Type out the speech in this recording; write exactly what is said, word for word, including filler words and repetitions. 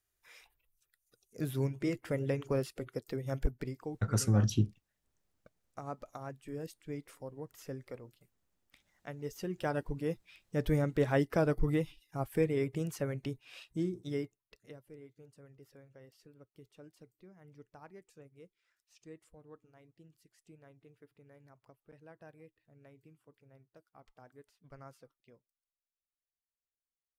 Zone पे trend line को respect करते हुए यहाँ पे ब्रेकआउट आप आज जो है स्ट्रेट फॉरवर्ड सेल करोगे एंड एस एल क्या रखोगे, या तो यहाँ पे हाई का रखोगे या फिर एटीन सेवेंटी एट या फिर एटीन सेवेंटी सेवन का एस एल रख के चल सकते हो। एंड जो टारगेट्स रहेंगे straight forward nineteen sixty nineteen fifty nine आपका पहला target and nineteen forty nine तक आप टारगेट्स बना सकते हो।